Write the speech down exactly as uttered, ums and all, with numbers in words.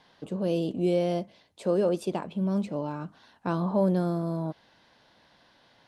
我就会约球友一起打乒乓球啊，然后呢。